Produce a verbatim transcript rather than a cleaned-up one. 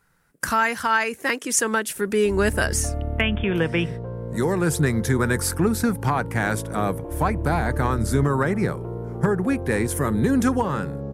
Kai Hai, thank you so much for being with us. Thank you, Libby. You're listening to an exclusive podcast of Fight Back on Zoomer Radio. Heard weekdays from noon to one.